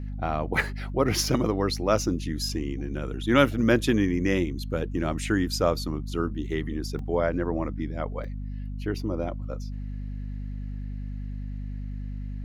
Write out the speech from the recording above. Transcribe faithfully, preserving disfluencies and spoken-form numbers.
Uh, what, what are some of the worst lessons you've seen in others? You don't have to mention any names, but you know, I'm sure you've saw some observed behavior and you said, boy, I never want to be that way. Share some of that with us.